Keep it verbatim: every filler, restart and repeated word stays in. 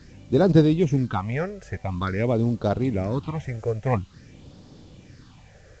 Delante de ellos un camión se tambaleaba de un carril a otro sin control.